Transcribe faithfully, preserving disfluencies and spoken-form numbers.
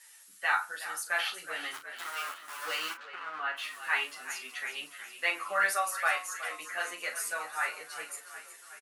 that person, especially women, way too much high intensity training, then cortisol spikes, and because it gets so high, it takes